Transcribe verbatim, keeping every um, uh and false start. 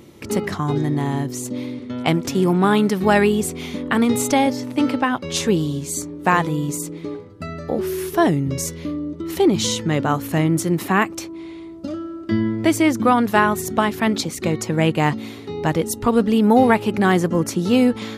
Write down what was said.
to calm the nerves. Empty your mind of worries and instead think about trees, valleys, or phones. Finnish mobile phones, in fact. This is Grande Valse by Francisco Tárrega, but it's probably more recognisable to you